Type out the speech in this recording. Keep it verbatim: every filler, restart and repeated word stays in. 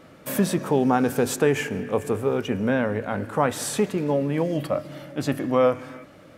Physical manifestation of the Virgin Mary and Christ sitting on the altar as if it were